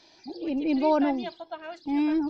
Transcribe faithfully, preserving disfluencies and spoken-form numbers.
in in vô nung